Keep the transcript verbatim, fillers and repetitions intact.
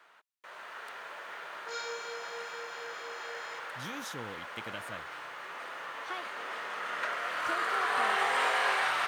住所を言ってください。はい、東京都